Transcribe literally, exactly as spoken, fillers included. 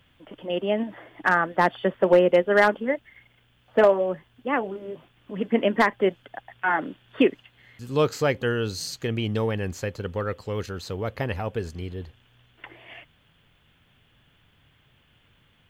to Canadians. Um, that's just the way it is around here. So, yeah, we, we've been impacted um, huge. It looks like there's going to be no end in sight to the border closure. So what kind of help is needed?